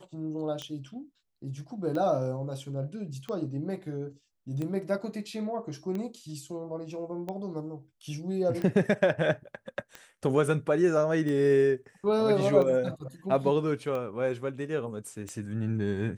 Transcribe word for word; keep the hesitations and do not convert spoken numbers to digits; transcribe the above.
qui nous ont lâchés et tout. Et du coup, ben là, euh, en National deux, dis-toi, il y a des mecs, euh, il y a des mecs d'à côté de chez moi que je connais qui sont dans les Girondins de Bordeaux maintenant, qui jouaient avec. Ton voisin de palier, Zarma, il est. Ouais, En mode, ouais, il joue voilà, c'est euh, ça, t'as tout à compris. Bordeaux, tu vois. Ouais, je vois le délire. En mode, c'est c'est devenu une,